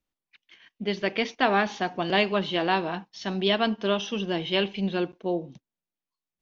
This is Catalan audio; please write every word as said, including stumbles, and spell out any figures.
Des d'aquesta bassa, quan l'aigua es gelava, s'enviaven trossos de gel fins al pou.